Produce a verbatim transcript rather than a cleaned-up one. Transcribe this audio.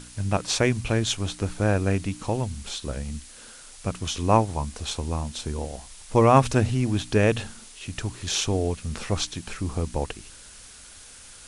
In that same place was the fair Lady Colombe slain, that was love unto Sir Lanceor. For after he was dead, she took his sword and thrust it through her body.